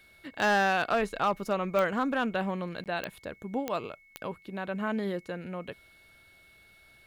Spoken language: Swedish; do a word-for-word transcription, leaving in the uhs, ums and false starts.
Uh, just, ja, på tal om Byrne, han brände honom därefter på bål. Och när den här nyheten nådde